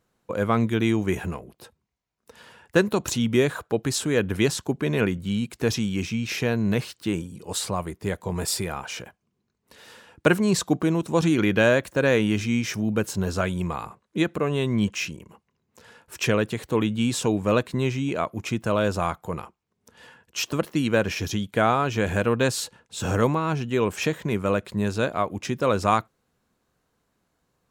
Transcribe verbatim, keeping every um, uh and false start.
evangeliu vyhnout. Tento příběh popisuje dvě skupiny lidí, kteří Ježíše nechtějí oslavit jako mesiáše. První skupinu tvoří lidé, které Ježíš vůbec nezajímá. Je pro ně ničím. V čele těchto lidí jsou velekněží a učitelé zákona. Čtvrtý verš říká, že Herodes shromáždil všechny velekněze a učitele zákona